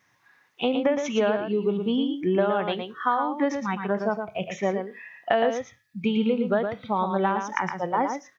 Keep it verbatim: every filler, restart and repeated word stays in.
In this year, you will be learning how this Microsoft Excel is dealing with formulas as well as